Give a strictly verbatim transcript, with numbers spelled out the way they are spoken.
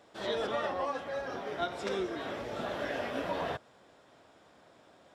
Absolutely.